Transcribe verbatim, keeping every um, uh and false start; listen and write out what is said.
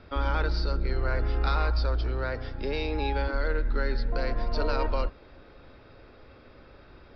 Know how to suck it right, I taught you right. You ain't even heard of Grace Bay till I bought